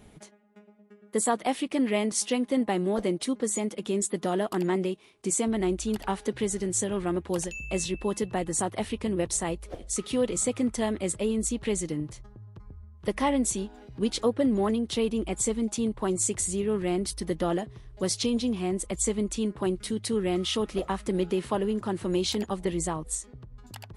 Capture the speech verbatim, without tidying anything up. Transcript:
The South African rand strengthened by more than two percent against the dollar on Monday, December nineteenth, after President Cyril Ramaphosa, as reported by the South African website, secured a second term as A N C president. The currency, which opened morning trading at seventeen point six zero rand to the dollar, was changing hands at seventeen point two two rand shortly after midday following confirmation of the results.